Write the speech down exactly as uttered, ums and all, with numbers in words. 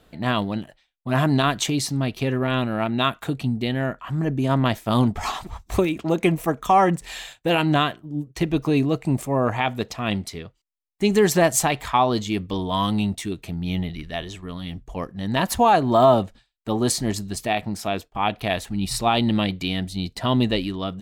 Now, when when I'm not chasing my kid around or I'm not cooking dinner, I'm going to be on my phone probably looking for cards that I'm not typically looking for or have the time to. I think there's that psychology of belonging to a community that is really important. And that's why I love the listeners of the Stacking Slabs podcast when you slide into my D Ms and you tell me that you love